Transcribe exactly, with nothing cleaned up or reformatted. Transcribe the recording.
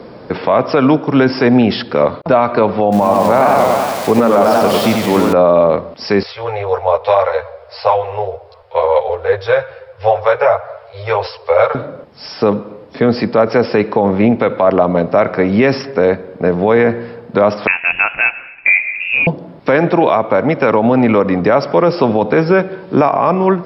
De față lucrurile se mișcă. Dacă vom avea până la sfârșitul sesiunii următoare sau nu o lege, vom vedea. Eu sper să fiu în situația să-i conving pe parlamentari că este nevoie de o astfel pentru a permite românilor din diasporă să voteze la anul